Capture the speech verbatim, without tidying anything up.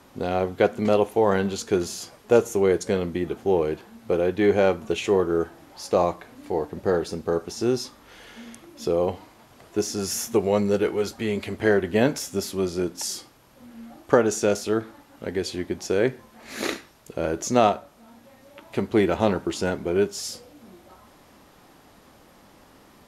Now I've got the metal forend just because that's the way it's going to be deployed, but I do have the shorter stock for comparison purposes. So this is the one that it was being compared against. This was its predecessor, I guess you could say. Uh, it's not complete one hundred percent, but it's